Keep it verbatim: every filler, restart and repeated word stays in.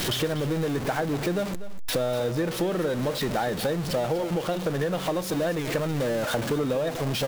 مشكله ما بين الاتحاد وكده، فزير فور الماتش يتعاد فاهم. فهو المخالفه من هنا خلاص الاهلي كمان خلفوا له اللوائح ومش